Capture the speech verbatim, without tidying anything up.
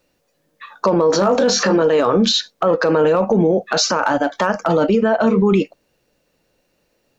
Com els altres camaleons, el camaleó comú està adaptat a la vida arborícola.